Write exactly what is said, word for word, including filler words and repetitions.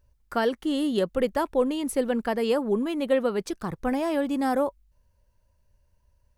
கல்கி எப்படித்தான் பொன்னியின் செல்வன் கதைய உண்மை நிகழ்வ வச்சு கற்பனையா எழுதினாரோ?